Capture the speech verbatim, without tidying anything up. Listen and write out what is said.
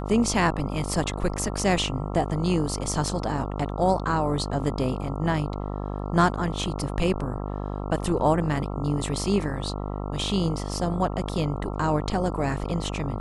Things happen in such quick succession that the news is hustled out at all hours of the day and night, not on sheets of paper, but through automatic news receivers, machines somewhat akin to our telegraph instrument.